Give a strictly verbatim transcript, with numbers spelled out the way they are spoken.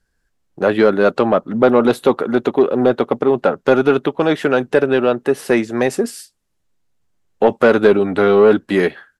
Ayúdale a tomar. Bueno, les toca, le toca, me toca preguntar, ¿perder tu conexión a internet durante seis meses o perder un dedo del pie?